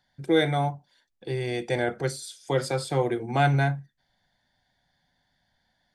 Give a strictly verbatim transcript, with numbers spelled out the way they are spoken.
trueno, eh, tener pues fuerza sobrehumana.